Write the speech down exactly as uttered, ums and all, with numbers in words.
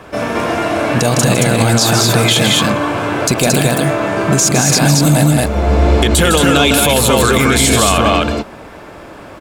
Delta Airlines Foundation. Together, Together, the sky's no limit. Eternal night falls over Innistrad.